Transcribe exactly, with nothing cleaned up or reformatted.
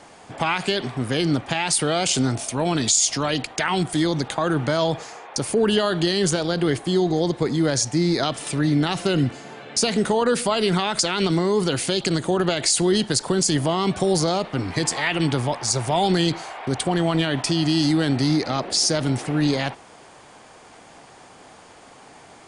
pocket, evading the pass rush, and then throwing a strike downfield to Carter Bell. It's a forty-yard gain that led to a field goal to put U S D up three nothing. Second quarter, Fighting Hawks on the move. They're faking the quarterback sweep as Quincy Vaughn pulls up and hits Adam Zavalny with a twenty-one-yard T D. U N D up seven three at